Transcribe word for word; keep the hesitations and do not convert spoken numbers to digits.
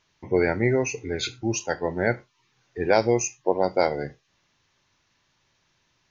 A un grupo de amigos les gusta comer helados por la tarde.